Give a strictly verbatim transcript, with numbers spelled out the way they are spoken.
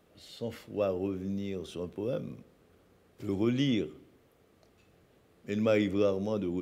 cent fois revenir sur un poème, le relire. Il m'arrive rarement de